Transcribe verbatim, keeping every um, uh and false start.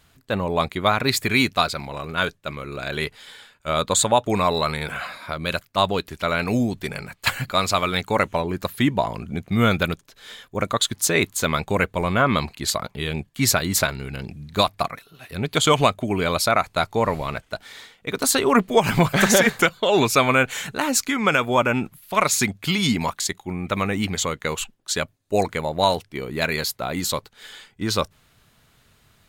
Sitten ollaankin vähän ristiriitaisemmalla näyttämöllä, eli tuossa vapun alla niin meidät tavoitti tällainen uutinen, että kansainvälinen koripalloliitto FIBA on nyt myöntänyt vuoden kaksikymmentäseitsemän koripallon M M-kisan kisaisännyyden Qatarille. Ja nyt jos jollain kuulijalla särähtää korvaan, että eikö tässä juuri puolen vuotta sitten ollut semmoinen lähes kymmenen vuoden farssin kliimaksi, kun tämmöinen ihmisoikeuksia polkeva valtio järjestää isot, isot